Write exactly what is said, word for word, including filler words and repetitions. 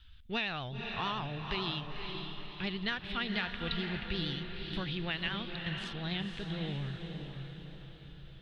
Well, I'll be. I did not find out what he would be, for he went out and slammed the door.